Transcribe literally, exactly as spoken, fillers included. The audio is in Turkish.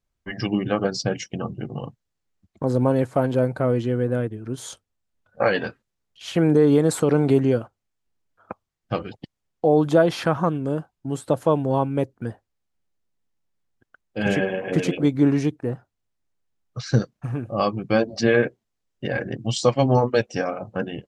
Oyunculuğuyla ben Selçuk İnan diyorum abi. O zaman İrfan Can Kahveci'ye veda ediyoruz. Aynen. Şimdi yeni sorum geliyor. Tabii. Olcay Şahan mı? Mustafa Muhammed mi? Küçük küçük bir Ee, gülücükle. abi bence yani Mustafa Muhammed ya. Hani